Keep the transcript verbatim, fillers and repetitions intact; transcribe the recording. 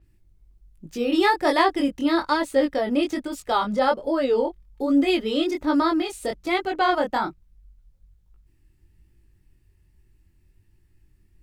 जेह्ड़ियां कलाकृतियां हासल करने च तुस कामयाब होए ओ, उं'दे रेंज थमां में सच्चैं प्रभावत आं।